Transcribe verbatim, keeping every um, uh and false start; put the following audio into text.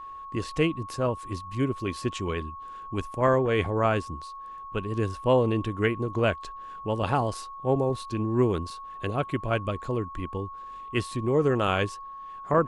The estate itself is beautifully situated, with faraway horizons, but it has fallen into great neglect, while the house, almost in ruins and occupied by colored people, is to northern eyes hardly